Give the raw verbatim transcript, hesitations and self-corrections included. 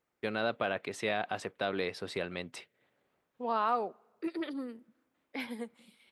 Nada para que sea aceptable socialmente. Wow.